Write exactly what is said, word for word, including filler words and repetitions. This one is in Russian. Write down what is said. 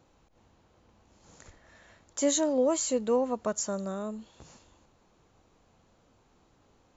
тяжело седого пацана